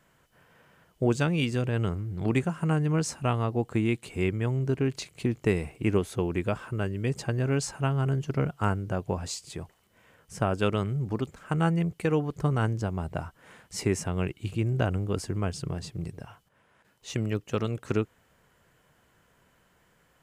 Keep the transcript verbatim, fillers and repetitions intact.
오 장 이 절에는 우리가 하나님을 사랑하고 그의 계명들을 지킬 때 이로써 우리가 하나님의 자녀를 사랑하는 줄을 안다고 하시죠. 사 절은 무릇 하나님께로부터 난 자마다 세상을 이긴다는 것을 말씀하십니다. 십육 절은 그릇